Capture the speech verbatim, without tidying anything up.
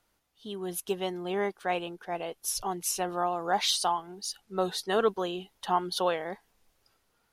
He was given lyric writing credits on several Rush songs, most notably "Tom Sawyer".